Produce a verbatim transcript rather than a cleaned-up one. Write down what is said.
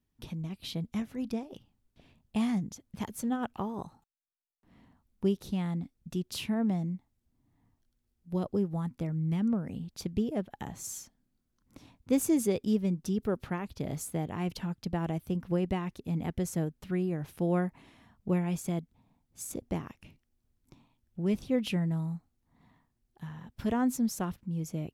connection every day. And that's not all. We can determine what we want their memory to be of us. This is an even deeper practice that I've talked about, I think, way back in episode three or four, where I said, sit back with your journal, uh, put on some soft music,